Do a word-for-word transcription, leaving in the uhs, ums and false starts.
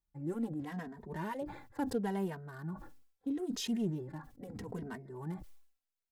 maglione di lana naturale fatto da lei a mano, e lui ci viveva dentro quel maglione.